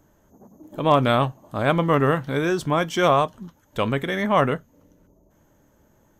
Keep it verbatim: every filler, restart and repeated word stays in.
Come on now. I am a murderer. It is my job. Don't make it any harder.